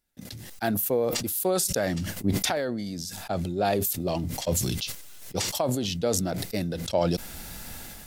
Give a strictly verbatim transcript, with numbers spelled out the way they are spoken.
And for the first time, retirees have lifelong coverage. Your coverage does not end at all.